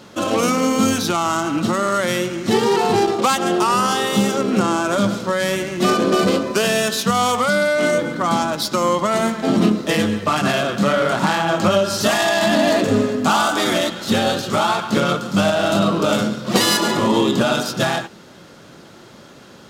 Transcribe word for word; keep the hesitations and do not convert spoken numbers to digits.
Blues on parade, but I am not afraid. This rover crossed over. If I never have a cent, I'll be rich as Rockefeller. Gold dust at